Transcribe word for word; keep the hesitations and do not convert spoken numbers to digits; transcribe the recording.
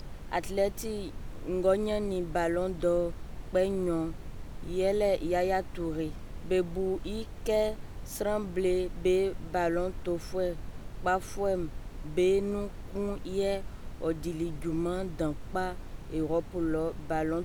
Atleti nggonya ni Ballon d'Or kpenyo yele Yaya Touré bebu ike sramble be ballon tofue kpafuem benu kun ye odili djuma dankpa Europe lo ballon